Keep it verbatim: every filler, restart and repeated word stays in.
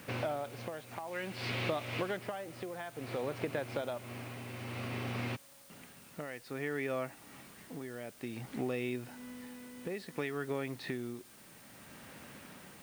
uh, as far as tolerance, but we're going to try it and see what happens, so let's get that set up. Alright, so here we are. We are at the lathe. Basically, we're going to